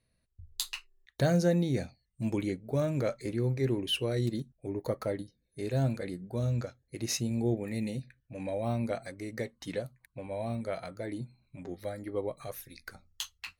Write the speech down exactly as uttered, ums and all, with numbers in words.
Tanzania mbu ly'eggwanga eryogera Oluswayiri olukakali era nga ly'eggwanga erisinga obunene mu mawanga ageegattira mu mawanga agali mu buvanjuba bwa Afrika.